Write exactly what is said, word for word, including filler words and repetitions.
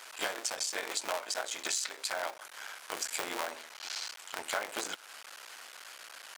you haven't tested it, it's not, it's actually just slipped out of the keyway. Okay, because